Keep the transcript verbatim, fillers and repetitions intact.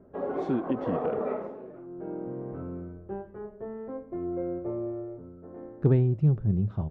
是一体的。各位听众朋友您好，